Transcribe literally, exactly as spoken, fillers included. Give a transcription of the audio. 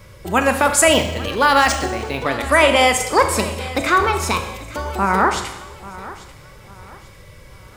What are the folks saying? Do they love us? Do they think we're the greatest? Let's see. The comments say, first,